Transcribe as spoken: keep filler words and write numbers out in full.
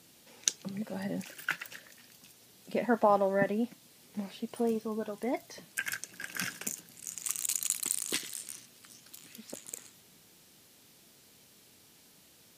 I'm going to go ahead and get her bottle ready while she plays a little bit. She's like,